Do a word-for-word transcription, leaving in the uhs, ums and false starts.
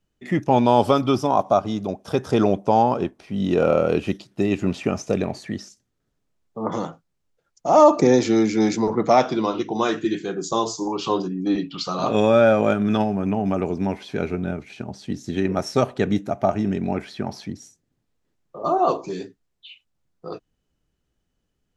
vécu pendant vingt-deux ans à Paris, donc très très longtemps, et puis euh, j'ai quitté, je me suis installé en Suisse. Ah, ah, ok, je, je, je me préparais à te demander comment était l'effervescence aux Champs-Élysées et tout ça là. Ouais, ouais, non, mais non, malheureusement, je suis à Genève, je suis en Suisse. J'ai ma sœur qui habite à Paris, mais moi, je suis en Suisse. Ah, ok.